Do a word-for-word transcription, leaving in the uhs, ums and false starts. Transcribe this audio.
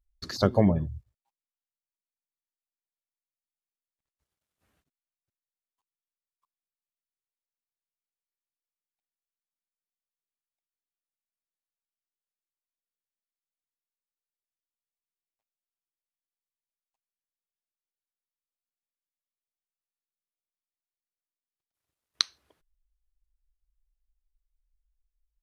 que están como en